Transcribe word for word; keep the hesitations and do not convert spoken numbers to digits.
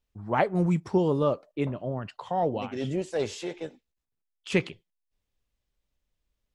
right when we pull up in the orange car wash. Nigga, did you say chicken? Chicken.